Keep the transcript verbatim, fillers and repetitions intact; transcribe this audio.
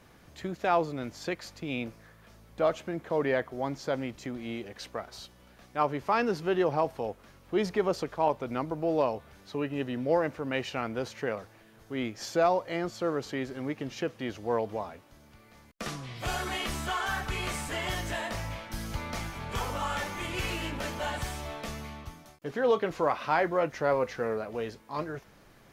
two thousand sixteen Dutchmen Kodiak one seventy-two E Express. Now, if you find this video helpful, please give us a call at the number below so we can give you more information on this trailer. We sell and service these, and we can ship these worldwide. If you're looking for a hybrid travel trailer that weighs under